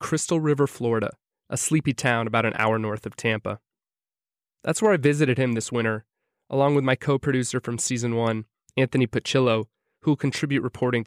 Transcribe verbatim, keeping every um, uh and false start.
Crystal River, Florida, a sleepy town about an hour north of Tampa. That's where I visited him this winter, along with my co-producer from season one, Anthony Pacillo, who will contribute reporting